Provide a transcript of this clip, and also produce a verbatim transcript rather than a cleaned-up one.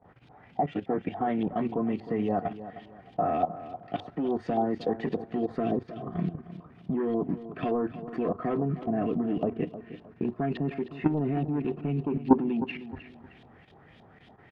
Actually, right behind me, Umpqua makes a, uh, uh, a spool size, or took a spool size, um, Euro colored fluorocarbon, and I would really like it. Been playing tennis for two and a half years, I can't get good bleach.